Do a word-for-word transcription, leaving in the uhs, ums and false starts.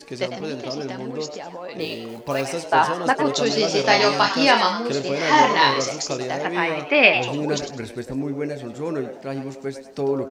que se han presentado en el mundo eh, para estas personas, pero también las herramientas que le pueden ayudar a mejorar su calidad de vida. Es una respuesta muy buena, Sonsono, y trajimos pues todo lo